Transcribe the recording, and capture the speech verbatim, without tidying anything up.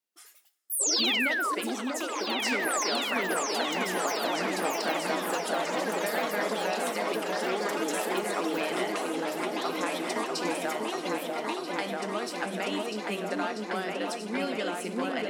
You've never spent your girlfriend or the very, very first step in is awareness of how you talk to yourself. And the most amazing thing that I've learned that's really, really simple and